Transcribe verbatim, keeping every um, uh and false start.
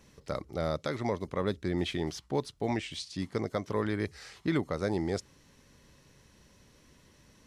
Да. Также можно управлять перемещением спот с помощью стика на контроллере или указанием мест